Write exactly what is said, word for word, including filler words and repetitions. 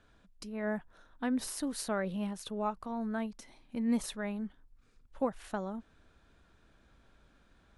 Dear, I'm so sorry he has to walk all night in this rain. Poor fellow.